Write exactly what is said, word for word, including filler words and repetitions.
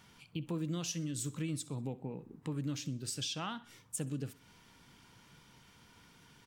І по відношенню з українського боку, по відношенню до США, це буде